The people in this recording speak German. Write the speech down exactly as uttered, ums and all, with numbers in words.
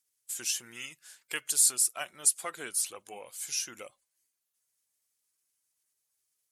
Für Chemie gibt es das Agnes-Pockels-Labor für Schüler.